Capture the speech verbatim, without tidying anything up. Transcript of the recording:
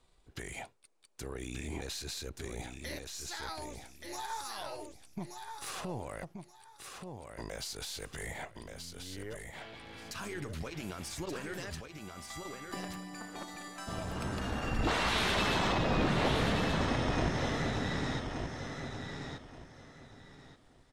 Three, Mississippi, Mississippi. Wow! Four, four, Mississippi, Mississippi. Tired of waiting on slow internet? Waiting on slow internet?